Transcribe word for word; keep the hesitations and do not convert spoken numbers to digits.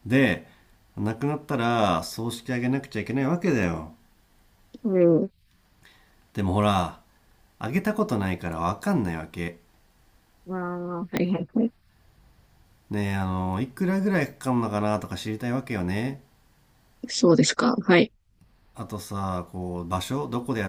で、亡くなったら葬式あげなくちゃいけないわけだよ。うん。でもほら、あげたことないからわかんないわけ。ああ、はいはいはい。ねえ、あの、いくらぐらいかかるのかなとか知りたいわけよね。そうですか。はい。あとさ、こう、場所、どこでや